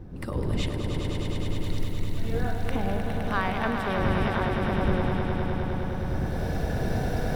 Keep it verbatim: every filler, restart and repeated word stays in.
Coalition. Okay. Hi, I'm Kaylee. I'm